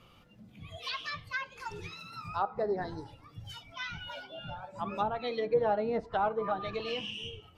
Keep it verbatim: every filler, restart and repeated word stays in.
आप क्या दिखाएंगी? हम हमारा कहीं लेके जा रही हैं स्टार दिखाने के लिए।